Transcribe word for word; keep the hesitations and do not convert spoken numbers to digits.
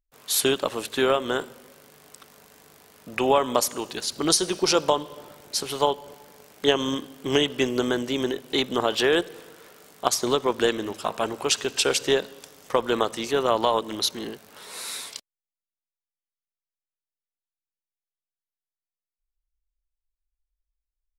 syt apo fytyra me duar mbas lutjes. Por nëse dikush e bën, sepse thotë jam më i bindur në mendimin e Ibn Haxherit, asnjë lloj problemi nuk ka. Pa nuk është kjo çështje problematike dhe Allahu di më së miri.